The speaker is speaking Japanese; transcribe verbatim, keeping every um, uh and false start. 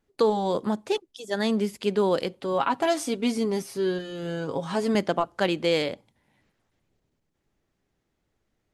と、まあ、転機じゃないんですけど、えっと、新しいビジネスを始めたばっかりで、